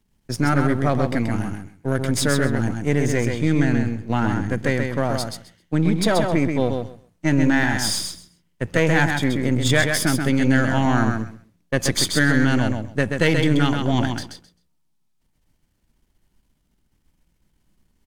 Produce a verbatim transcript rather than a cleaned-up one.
It's not a Republican line or a conservative line. It is a human line that they have crossed. When you tell people en masse that they have to inject something in their arm that's experimental, that they do not want,